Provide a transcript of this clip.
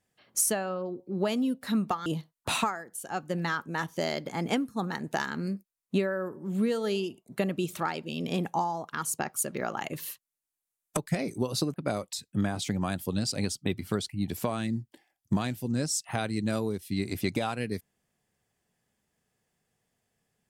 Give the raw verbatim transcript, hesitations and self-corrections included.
So when you combine parts of the MAP method and implement them, you're really going to be thriving in all aspects of your life. Okay. Well, so look about mastering mindfulness. I guess maybe first, can you define mindfulness? How do you know if you if you got it? If